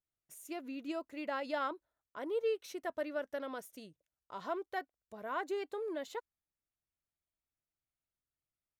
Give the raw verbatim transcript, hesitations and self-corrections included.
अस्य वीडियोक्रीडायां अनिरीक्षितपरिवर्तनम् अस्ति। अहं तत् पराजेतुं न शक्नोमि।